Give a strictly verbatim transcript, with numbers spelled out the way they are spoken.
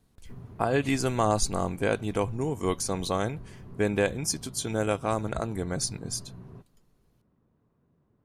All diese Maßnahmen werden jedoch nur wirksam sein, wenn der institutionelle Rahmen angemessen ist.